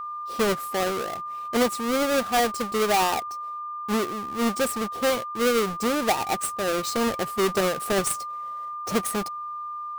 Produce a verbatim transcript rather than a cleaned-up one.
here for you. And it's really hard to do that. We, we just, we can't really do that exploration if we don't first take some time